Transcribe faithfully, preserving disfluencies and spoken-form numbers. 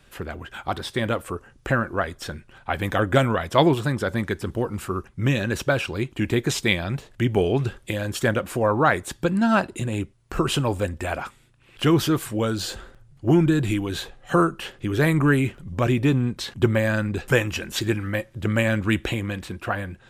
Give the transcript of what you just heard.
for that. We ought to stand up for parent rights, and I think our gun rights, all those things. I think it's important for men especially to take a stand, be bold, and stand up for our rights, but not in a personal vendetta. Joseph was wounded, he was hurt, he was angry, but he didn't demand vengeance. He didn't ma- demand repayment and try and